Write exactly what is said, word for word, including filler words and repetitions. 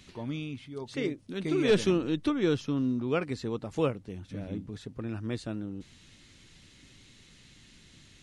comicio. Sí, ¿qué, el, Turbio es un, el Turbio es un lugar que se vota fuerte, o sea, uh-huh. ahí pues se ponen las mesas en,